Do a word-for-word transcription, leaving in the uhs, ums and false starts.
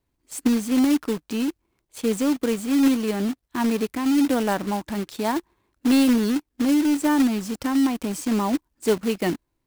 स्निजिनै कौटि सेजौ ब्रैजि मिलियन आमेरिकानि डलार मावथांखिआ मेनि नैरोजा नैजिथाम मायथाइसिमाव जोबहैगोन।